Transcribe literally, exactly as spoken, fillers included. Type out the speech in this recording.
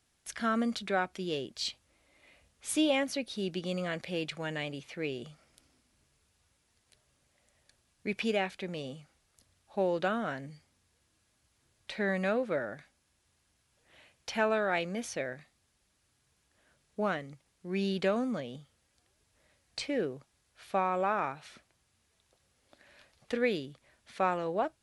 it's common to drop the H. See answer key beginning on page one ninety-three. Repeat after me. Hold on. Turn over. Tell her I miss her. one. Read only. two. Fall off. three. Follow up